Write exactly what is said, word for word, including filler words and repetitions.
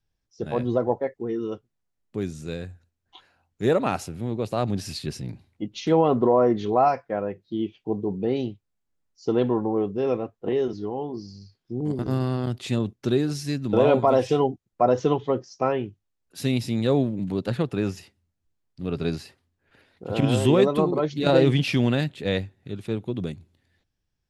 Você pode É, usar qualquer coisa. pois é. E era massa, viu? Eu gostava muito de assistir assim. E tinha um Android lá, cara, que ficou do bem. Você lembra o número dele? Era treze, onze, quinze. Ah, tinha o treze do Você lembra mal, vixe. parecendo, parecendo um Frankenstein? Sim, sim, é o. Acho que é o treze. Número treze. Que tinha o Ah, e ela era um dezoito Android e do a- e o bem. vinte e um, né? É, ele fez o cor do bem.